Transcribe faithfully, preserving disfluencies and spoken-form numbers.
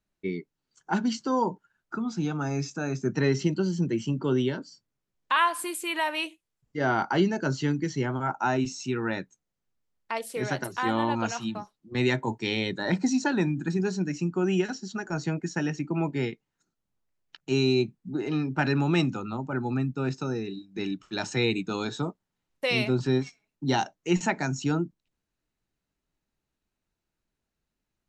Eh, ¿has visto, cómo se llama esta? Este, trescientos sesenta y cinco días. Ah, sí, sí, la vi. Ya, hay una canción que se llama I See Red. I See Esa Red. Ah, no la canción así, conozco. media coqueta. Es que sí sale en trescientos sesenta y cinco días. Es una canción que sale así como que eh, en- para el momento, ¿no? Para el momento esto del, del placer y todo eso. Sí. Entonces, ya, esa canción